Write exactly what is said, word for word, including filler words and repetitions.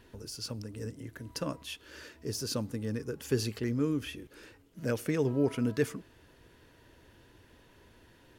Is there something in it you can touch? Is there something in it that physically moves you? They'll feel the water in a different